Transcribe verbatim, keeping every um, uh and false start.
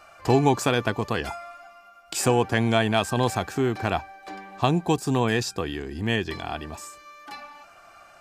投獄されたことや奇想天外なその作風から反骨の絵師というイメージがあります。